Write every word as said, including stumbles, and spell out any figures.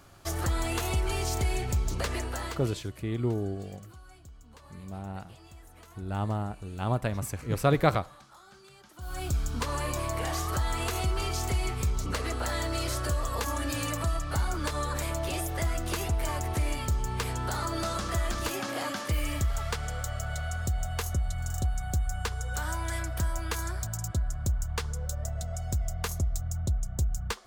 כזה של כאילו, מה, למה, למה אתה עם מסכה? היא עושה לי ככה.